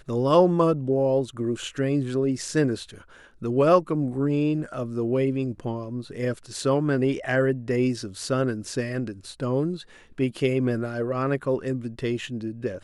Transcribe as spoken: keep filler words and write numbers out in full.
The low mud walls grew strangely sinister. The welcome green of the waving palms, after so many arid days of sun and sand and stones, became an ironical invitation to death.